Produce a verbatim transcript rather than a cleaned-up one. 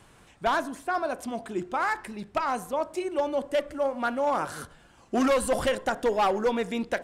ואז הוא שם על עצמו קליפה, הקליפה הזאת לא נותנת לו מנוח. הוא לא זוכר את התורה, הוא לא מבין את